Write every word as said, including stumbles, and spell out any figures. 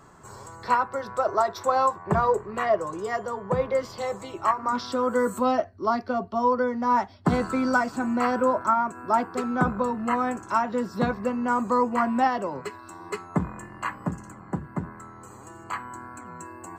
Coppers, but like twelve, no metal. Yeah, the weight is heavy on my shoulder, but like a boulder, not heavy like some metal. I'm like the number one, I deserve the number one medal.